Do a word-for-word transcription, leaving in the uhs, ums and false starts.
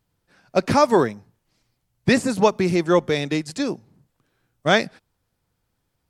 A covering. This is what behavioral Band-Aids do, right?